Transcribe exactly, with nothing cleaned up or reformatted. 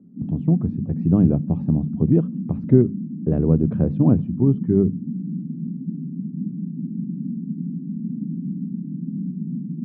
Attention que cet accident, il va forcément se produire parce que la loi de création, elle suppose que